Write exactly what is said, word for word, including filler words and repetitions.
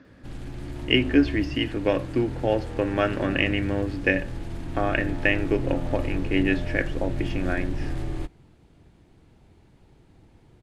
Acres receive about two calls per month on animals that are entangled or caught in cages, traps or fishing lines.